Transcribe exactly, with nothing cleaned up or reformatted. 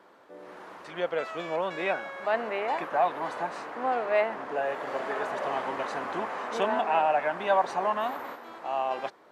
Sílvia Pérez-Cruz, molt bon dia. Bon dia. Què tal, com estàs? Molt bé. Un plaer compartir aquesta estona de conversa amb tu. Som a la Gran Via Barcelona, al